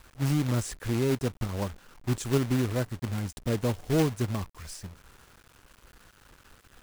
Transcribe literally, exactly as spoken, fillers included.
We must create a power which will be recognized by the whole democracy.